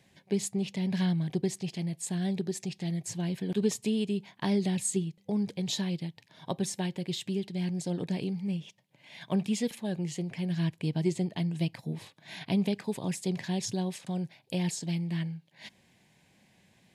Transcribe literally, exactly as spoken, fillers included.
bist nicht dein Drama, du bist nicht deine Zahlen, du bist nicht deine Zweifel. Du bist die, die all das sieht und entscheidet, ob es weiter gespielt werden soll oder eben nicht. Und diese Folgen sind kein Ratgeber, sie sind ein Weckruf. Ein Weckruf aus dem Kreislauf von erst wenn dann.